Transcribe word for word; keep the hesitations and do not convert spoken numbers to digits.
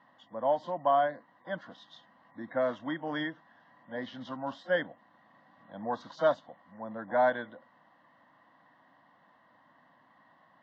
but also by interests, because we believe nations are more stable and more successful when they're guided